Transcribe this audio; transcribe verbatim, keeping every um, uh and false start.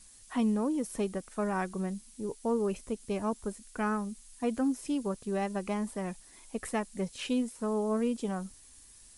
I know you say that for argument. You always take the opposite ground. I don't see what you have against her, except that she's so original.